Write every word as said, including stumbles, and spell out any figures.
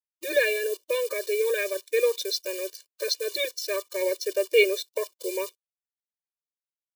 Ülejäänud pangad ei olevat veel otsustanud, kas nad üldse hakkavad seda teenust pakkuma.